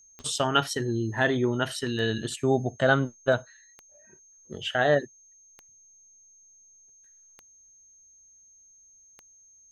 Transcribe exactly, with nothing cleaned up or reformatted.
القصة ونفس الهري ونفس ال- الأسلوب والكلام ده. مش عارف.